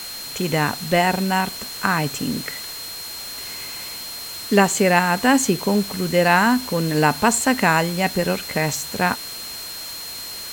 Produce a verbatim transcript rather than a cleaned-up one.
diretti da Bernhard Haitink. La serata si concluderà con la passacaglia per orchestra